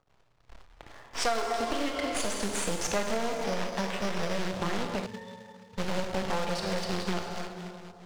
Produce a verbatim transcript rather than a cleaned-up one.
So keeping a consistent sleep schedule is actually really important because if the body sort of not